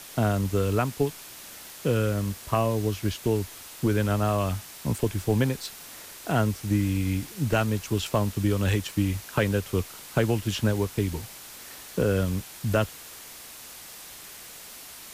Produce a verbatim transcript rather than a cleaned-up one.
and uh, Lamport. Um, power was restored within an hour and forty-four minutes, and the damage was found to be on a H V high network, high voltage network cable. Um, that